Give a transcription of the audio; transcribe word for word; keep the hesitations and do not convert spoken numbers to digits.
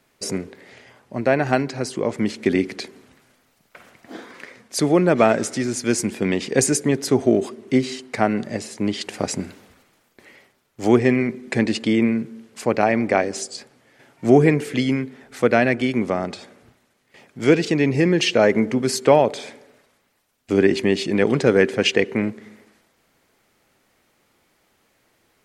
und deine Hand hast du auf mich gelegt. Zu wunderbar ist dieses Wissen für mich. Es ist mir zu hoch. Ich kann es nicht fassen. Wohin könnte ich gehen vor deinem Geist? Wohin fliehen vor deiner Gegenwart? Würde ich in den Himmel steigen, du bist dort. Würde ich mich in der Unterwelt verstecken,